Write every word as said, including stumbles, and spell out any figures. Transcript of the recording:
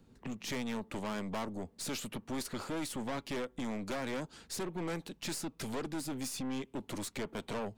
изключение от това ембарго. Същото поискаха и Словакия и Унгария с аргумент, че са твърде зависими от руския петрол.